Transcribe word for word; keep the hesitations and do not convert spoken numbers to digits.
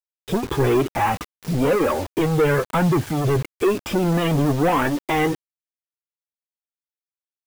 He played at Yale in their undefeated eighteen ninety-one and